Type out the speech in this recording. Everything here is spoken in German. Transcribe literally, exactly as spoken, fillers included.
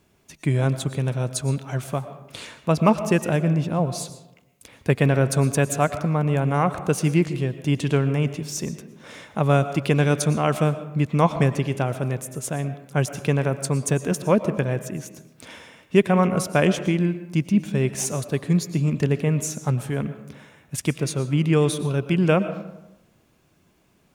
Sie gehören zur Generation Alpha. Was macht sie jetzt eigentlich aus? Der Generation Z sagte man ja nach, dass sie wirkliche Digital Natives sind. Aber die Generation Alpha wird noch mehr digital vernetzter sein, als die Generation Z es heute bereits ist. Hier kann man als Beispiel die Deepfakes aus der künstlichen Intelligenz anführen. Es gibt also Videos oder Bilder,